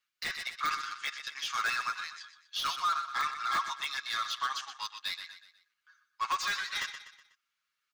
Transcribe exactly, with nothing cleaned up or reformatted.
Ken je die prachtige vintage van Real Madrid? Zomaar een aantal dingen die aan het Spaans voetbal doen denken. Maar wat zijn nu echt